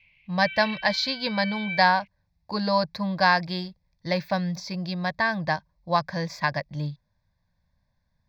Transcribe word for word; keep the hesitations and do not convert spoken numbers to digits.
ꯃꯇꯝ ꯑꯁꯤꯒꯤ ꯃꯅꯨꯡꯗ ꯀꯨꯂꯣꯊꯨꯡꯒꯒꯤ ꯂꯩꯐꯝꯁꯤꯡꯒꯤ ꯃꯇꯥꯡꯗ ꯋꯥꯈꯜ ꯁꯥꯒꯠꯂꯤ꯫